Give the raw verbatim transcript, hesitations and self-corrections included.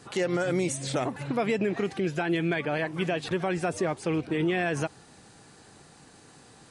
mistrza. Chyba w jednym krótkim zdaniem mega. Jak widać, rywalizacja absolutnie nie za...